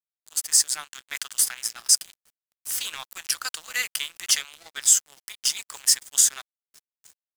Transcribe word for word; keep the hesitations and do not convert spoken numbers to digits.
o stesse usando il metodo Stanislavski, fino a quel giocatore che invece muove il suo P C come se fosse una